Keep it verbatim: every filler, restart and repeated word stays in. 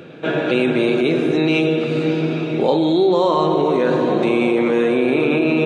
بإذنه والله يهدي من